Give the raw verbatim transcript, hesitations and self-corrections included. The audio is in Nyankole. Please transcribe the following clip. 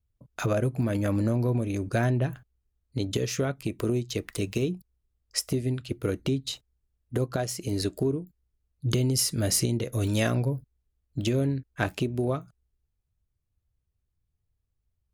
Abarukumanywa munonga omuri Uganda ni Joshua Kiprui Cheptegei, Stephen Kiprotich, Dorcas Inzukuru, Dennis Masinde Onyango, John Akibwa,